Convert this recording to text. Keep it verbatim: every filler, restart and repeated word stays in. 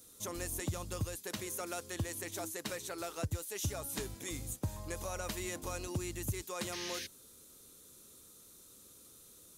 En essayant de rester pisse à la télé, c'est chasse et pêche, à la radio c'est chiasse et pisse. N'est pas la vie épanouie du citoyen mode.